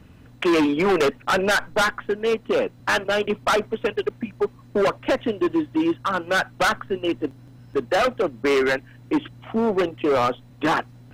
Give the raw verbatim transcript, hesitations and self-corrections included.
care unit are not vaccinated, and ninety-five percent of the people who are catching the disease are not vaccinated. The Delta variant is proving to us that